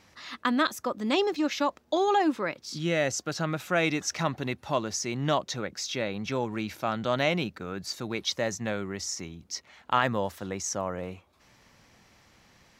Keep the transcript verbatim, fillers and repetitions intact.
And that's got the name of your shop all over it. Yes, but I'm afraid it's company policy not to exchange or refund on any goods for which there's no receipt. I'm awfully sorry.